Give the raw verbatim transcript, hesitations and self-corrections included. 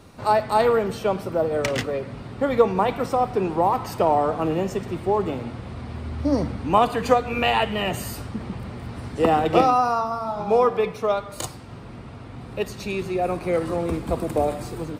I IRIM shumps of that era are great. Here we go, Microsoft and Rockstar on an N sixty-four game. Hmm. Monster Truck Madness. Yeah, again, uh, more big trucks. It's cheesy. I don't care. It was only a couple bucks. It wasn't.